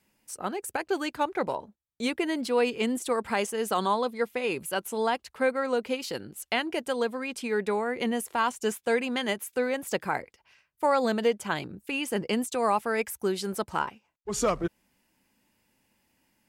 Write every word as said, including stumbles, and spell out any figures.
It's unexpectedly comfortable. You can enjoy in-store prices on all of your faves at select Kroger locations and get delivery to your door in as fast as thirty minutes through Instacart. For a limited time, fees and in-store offer exclusions apply. What's up?